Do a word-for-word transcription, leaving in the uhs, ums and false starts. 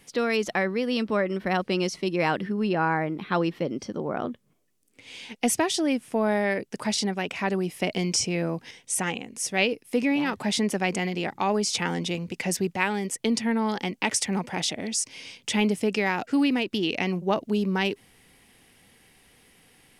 Stories are really important for helping us figure out who we are and how we fit into the world. Especially for the question of like, how do we fit into science, right? Figuring yeah. out questions of identity are always challenging because we balance internal and external pressures, trying to figure out who we might be and what we might